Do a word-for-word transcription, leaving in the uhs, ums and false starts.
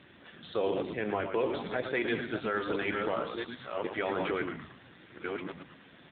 So in my books, I say this deserves an A plus. If y'all enjoyed doing it.